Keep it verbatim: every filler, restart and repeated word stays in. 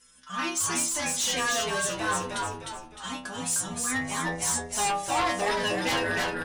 I suspect shadows about. I go somewhere else. The farther the better.